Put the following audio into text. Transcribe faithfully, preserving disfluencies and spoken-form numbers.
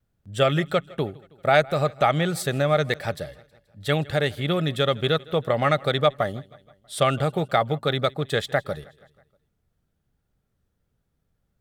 ଜଲ୍ଲିକଟ୍ଟୁ ପ୍ରାୟତଃ ତାମିଲ ସିନେମାରେ ଦେଖାଯାଏ, ଯେଉଁଠାରେ ହିରୋ ନିଜର ବୀରତ୍ୱ ପ୍ରମାଣ କରିବା ପାଇଁ ଷଣ୍ଢକୁ କାବୁ କରିବାକୁ ଚେଷ୍ଟା କରେ ।